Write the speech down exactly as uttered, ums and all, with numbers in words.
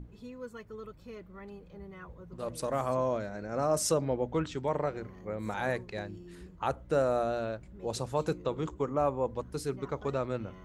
he was like a little kid running in and out of the ده بصراحة اه يعني انا اصلا ما باكلش بره غير معاك يعني، حتى وصفات الطبيخ كلها ب- بتصل بيك اخدها منك.